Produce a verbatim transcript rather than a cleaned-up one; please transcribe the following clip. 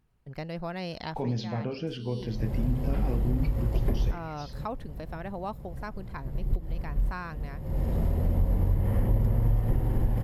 เหมือนกันโดยเฉพาะในแอฟริกาเข้าถึงไฟฟ้าได้เพราะว่าโครงสร้างพื้นฐานไม่คุ้มในการสร้างนะ